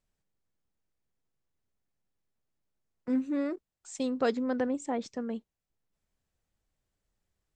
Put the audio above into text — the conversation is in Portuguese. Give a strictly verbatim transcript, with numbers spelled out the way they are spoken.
Uhum. Sim, pode mandar mensagem também.